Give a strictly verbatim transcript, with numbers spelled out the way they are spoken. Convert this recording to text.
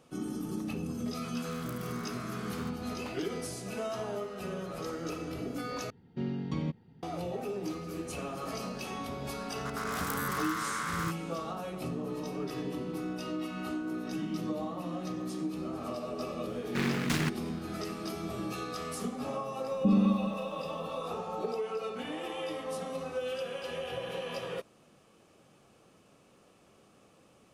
It's now or never, all the time. Kiss me, my darling, be mine tonight. Tomorrow will be too late.